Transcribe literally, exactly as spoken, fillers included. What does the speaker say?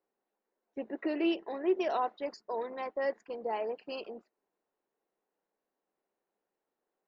Typically, only the object's own methods can directly inspire